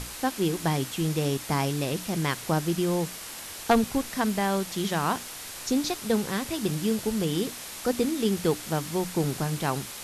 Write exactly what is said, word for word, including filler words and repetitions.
phát biểu bài chuyên đề tại lễ khai mạc qua video. Ông Kurt Campbell chỉ rõ, chính sách Đông Á-Thái Bình Dương của Mỹ có tính liên tục và vô cùng quan trọng.